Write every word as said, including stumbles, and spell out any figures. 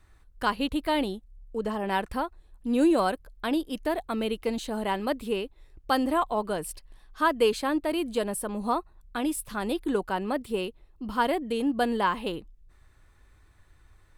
काही ठिकाणी, उदाहरणार्थ न्यूयॉर्क आणि इतर अमेरिकन शहरांमध्ये, पंधरा ऑगस्ट हा देशांतरित जनसमूह आणि स्थानिक लोकांमध्ये भारत दिन बनला आहे.